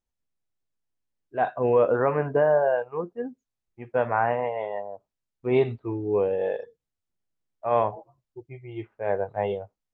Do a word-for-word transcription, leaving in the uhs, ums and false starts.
لا، هو الرامن ده نودل، يبقى معاه بيض و اه وفي بيف فعلا، ايوه.